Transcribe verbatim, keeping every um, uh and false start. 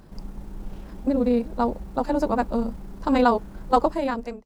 ไม่รู้ดีเราเราแค่รู้สึกว่าแบบเออทำไมเราเราก็พยายามเต็ม